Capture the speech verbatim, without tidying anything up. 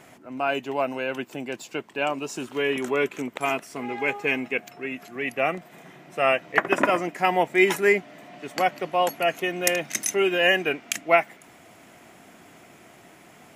a major one where everything gets stripped down. This is where your working parts on the wet end get re redone. So if this doesn't come off easily, just whack the bolt back in there through the end and whack.